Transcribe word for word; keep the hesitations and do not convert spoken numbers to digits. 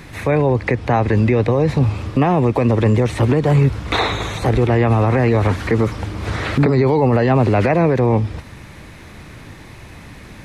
Fuego, porque estaba prendido todo eso. Nada, pues cuando prendió el sopleta y pff, salió la llama barrea y arranqué. Que me llegó como la llama en la cara, pero